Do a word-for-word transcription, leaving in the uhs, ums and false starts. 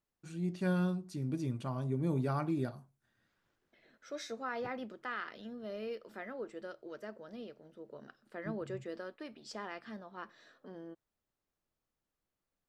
就是一天紧不紧张，有没有压力呀？说实话，压力不大，因为反正我觉得我在国内也工作过嘛，反正我就觉得对比下来看的话，嗯。